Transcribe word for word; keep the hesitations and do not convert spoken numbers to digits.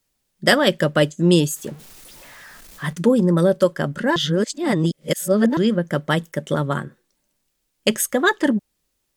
Давай копать вместе. Отбойный молоток ображил, словно копать котлован. Экскаватор